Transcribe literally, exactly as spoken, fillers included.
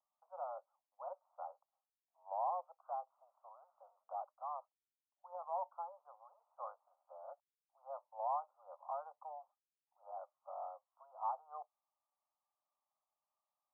Visit our website, law of attraction solutions dot com. We have all kinds of resources there. We have blogs, we have articles, we have uh, free audio